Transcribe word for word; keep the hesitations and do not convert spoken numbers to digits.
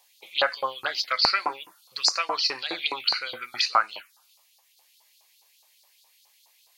jako najstarszemu dostało się największe wymyślanie.